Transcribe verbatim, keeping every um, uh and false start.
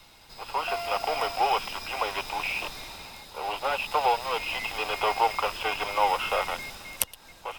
Услышать знакомый голос любимой ведущей. Узнать, что волнует жителей на другом конце земного шара.